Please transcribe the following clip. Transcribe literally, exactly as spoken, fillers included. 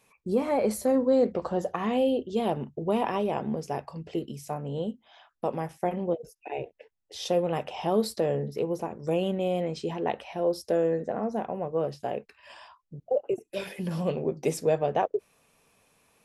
Yeah, it's so weird because I, yeah, where I am was like completely sunny, but my friend was like showing like hailstones. It was like raining and she had like hailstones. And I was like, oh my gosh, like, what is going on with this weather? That was,